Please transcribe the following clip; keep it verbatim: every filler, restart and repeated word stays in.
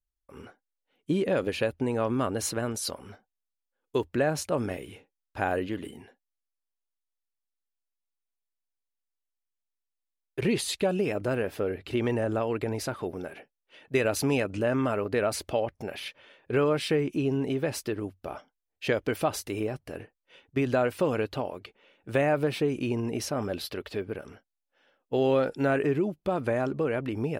I översättning av Manne Svensson. Uppläst av mig, Per Julin. Ryska ledare för kriminella organisationer, deras medlemmar och deras partners rör sig in i Västeuropa, köper fastigheter, bildar företag, väver sig in i samhällsstrukturen. Och när Europa väl börjar bli medlemmar